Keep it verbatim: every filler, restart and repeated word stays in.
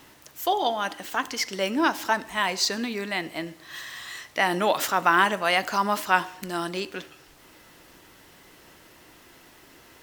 Foråret er faktisk længere frem her i Sønderjylland, end der er nord fra Varde, hvor jeg kommer fra, Nørre Nebel.